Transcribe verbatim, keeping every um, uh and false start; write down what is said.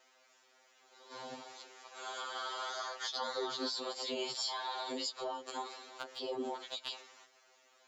Что можно смотреть бесплатно? Какие мультики?